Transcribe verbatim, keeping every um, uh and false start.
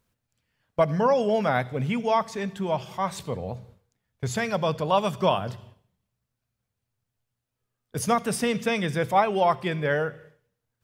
But Merle Womack, when he walks into a hospital to sing about the love of God, it's not the same thing as if I walk in there